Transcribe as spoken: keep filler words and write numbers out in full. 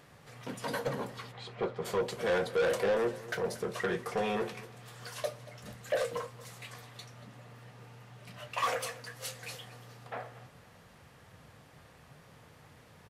Just put the filter pads back in once they're pretty clean.